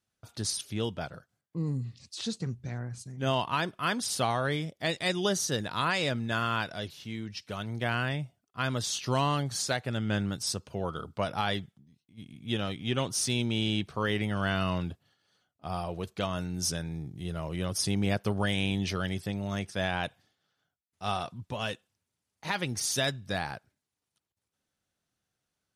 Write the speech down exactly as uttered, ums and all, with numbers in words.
leftists feel better. Mm, it's just embarrassing. No, I'm I'm sorry. And, and listen, I am not a huge gun guy. I'm a strong Second Amendment supporter, but I, you know, you don't see me parading around uh, with guns, and, you know, you don't see me at the range or anything like that. Uh, but having said that,